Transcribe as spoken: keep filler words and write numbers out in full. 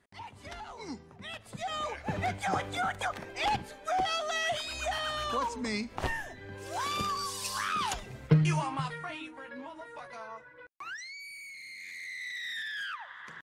It's you! It's you! It's you! It's you! It's you! It's really you! What's me? You are my favorite motherfucker.